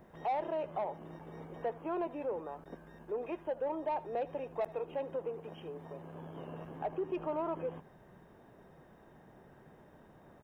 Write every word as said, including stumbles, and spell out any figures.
R O, stazione di Roma, lunghezza d'onda metri quattrocentoventicinque. A tutti coloro che